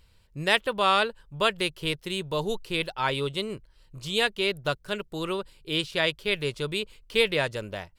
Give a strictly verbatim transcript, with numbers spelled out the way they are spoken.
नैट्टबाल बड्डे खेतरी बहु-खेढ आयोजन जि'यां के दक्खन-पूर्व एशियाई खेढें च बी खेढेआ जंदा ऐ।